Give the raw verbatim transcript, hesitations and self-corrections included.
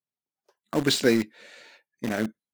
Obviously, you know,